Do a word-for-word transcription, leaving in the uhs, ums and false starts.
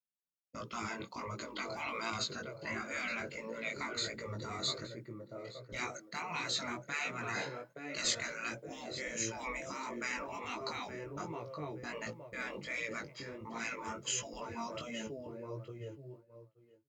jotain kolmekymmentäkolme astetta ja yölläkin yli kaksikymmentä astetta. Ja tällaisena päivänä keskellä näkyy Suomi A B:n lomakauppa. Tänne työntyivät maailman suurvaltojen